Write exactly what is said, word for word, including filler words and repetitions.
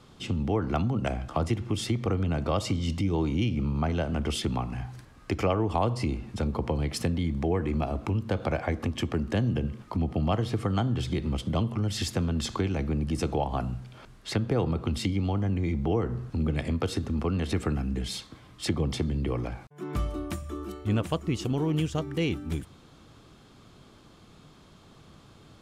Simbol lamun dah haji pursi permina gasi G D O I maila na dosimana. Declaro haji jangko pam extendi board ima apunta para acting superintendent como Pomar se Fernandes get mas dangkul sistema na eskwela guni gizagwahan. Sampai o makonsigi mo na new board ungana emphasis tempon si Fernandes sigon si Mendiola. Yun na fatwi sa Moro News Update.